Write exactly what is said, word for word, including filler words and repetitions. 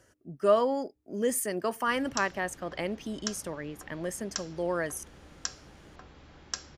go listen, go find the podcast called N P E Stories and listen to Laura's